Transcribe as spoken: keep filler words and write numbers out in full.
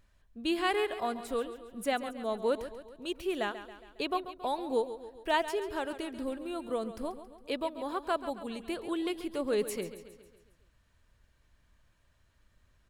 বিহারের অঞ্চল যেমন মগধ, মিথিলা এবং অঙ্গ প্রাচীন ভারতের ধর্মীয় গ্রন্থ এবং মহাকাব্যগুলিতে উল্লিখিত হয়েছে।